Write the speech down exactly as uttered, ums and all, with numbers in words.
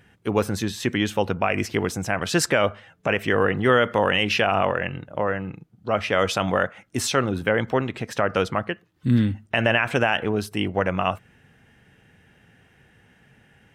it wasn't super useful to buy these keywords in San Francisco. But if you're in Europe or in Asia or in or in Russia or somewhere, it certainly was very important to kickstart those markets. Mm. And then after that, it was the word of mouth.